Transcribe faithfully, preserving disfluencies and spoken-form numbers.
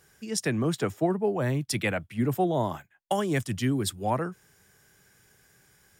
easiest and most affordable way to get a beautiful lawn. All you have to do is water,